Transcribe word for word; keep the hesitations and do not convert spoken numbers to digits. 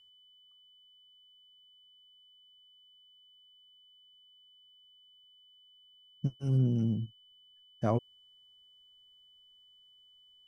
Hmm. Ya